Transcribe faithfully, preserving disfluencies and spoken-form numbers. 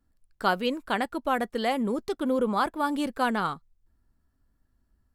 கவின் கணக்கு பாடத்துல நூத்துக்கு நூறு மார்க் வாங்கியிருக்கானா?